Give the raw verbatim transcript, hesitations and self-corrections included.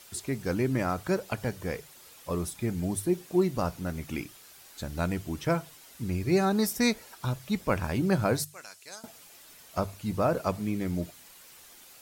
उसके गले में आकर अटक गए और उसके मुंह से कोई बात ना निकली। चंदा ने पूछा, मेरे आने से आपकी पढ़ाई में हर्ष पड़ा क्या? अब की बार अवनी ने मुंह